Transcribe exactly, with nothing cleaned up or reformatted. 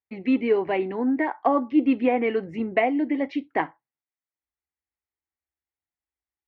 Il video va in onda, Oggy diviene lo zimbello della città.